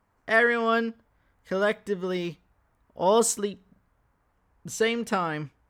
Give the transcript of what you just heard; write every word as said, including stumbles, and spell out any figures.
everyone collectively all sleep the same time